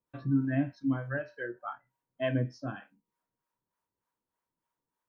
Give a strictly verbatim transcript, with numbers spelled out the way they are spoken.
to do next to my Raspberry Pi? Emmett sighed.